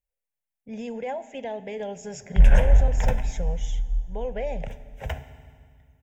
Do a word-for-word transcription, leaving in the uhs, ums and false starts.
Lliureu finalment els escriptors als censors. Molt bé!